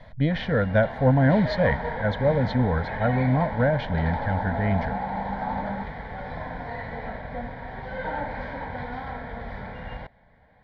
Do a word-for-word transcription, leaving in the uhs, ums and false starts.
Be assured that for my own sake, as well as yours, I will not rashly encounter danger.